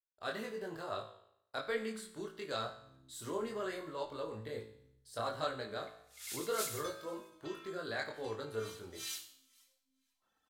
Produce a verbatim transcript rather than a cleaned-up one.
అదేవిధంగా అపెండిక్స్ పూర్తిగా శ్రోణి వలయం లోపల ఉంటే సాధారణంగా ఉదర దృఢత్వం పూర్తిగా లేకపోవడం జరుగుతుంది.